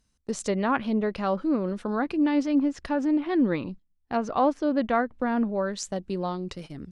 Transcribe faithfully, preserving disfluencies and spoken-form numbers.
This did not hinder Calhoun from recognizing his cousin Henry as also the dark brown horse that belonged to him.